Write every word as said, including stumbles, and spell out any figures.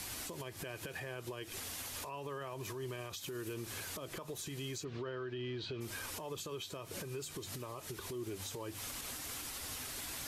something like that, that had like all their albums remastered and a couple C Ds of rarities and all this other stuff, and this was not included. So I